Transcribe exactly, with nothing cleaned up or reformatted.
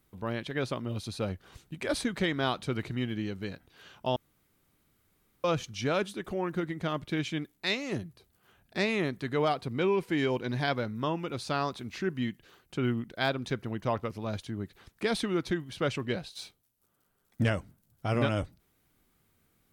Branch, I got something else to say. You guess who came out to the community event? On us judge the corn cooking competition and and to go out to middle of the field and have a moment of silence and tribute to Adam Tipton we talked about the last two weeks. Guess who were the two special guests? No, I don't no. know.